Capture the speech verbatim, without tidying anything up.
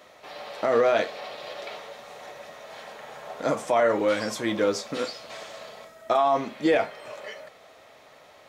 All right. Oh, fire away. That's what he does. um, yeah.